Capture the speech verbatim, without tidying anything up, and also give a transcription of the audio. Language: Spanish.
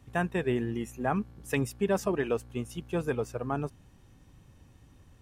El militante del Islam se inspira sobre los principios de los Hermanos.